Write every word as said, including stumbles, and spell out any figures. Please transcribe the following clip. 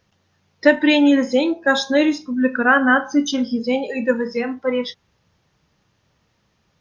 Тӗпренелсен кашни республикӑра наци чӗлхисен ыйтӑвӗсем пӗрешкӗ.